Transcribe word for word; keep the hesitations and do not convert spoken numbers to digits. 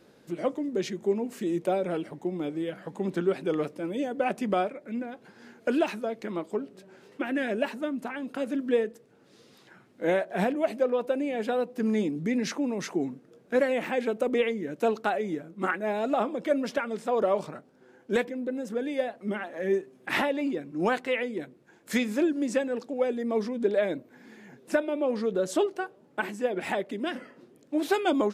في الحكم باش يكونوا في إطار هالحكومة هذه حكومة الوحدة الوطنية، باعتبار أن اللحظة كما قلت معناها لحظة متاع إنقاذ البلاد. هالوحدة الوطنية جرت منين؟ بين شكون وشكون؟ راهي حاجة طبيعية تلقائية، معناها اللهم كان مش تعمل ثورة أخرى، لكن بالنسبة لي حاليا واقعيا في ظل ميزان القوى اللي موجود الآن، ثم موجودة سلطة أحزاب حاكمة وثم موجودة